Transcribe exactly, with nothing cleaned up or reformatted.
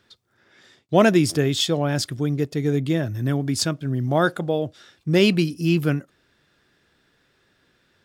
One of these days, she'll ask if we can get together again, and there will be something remarkable, maybe even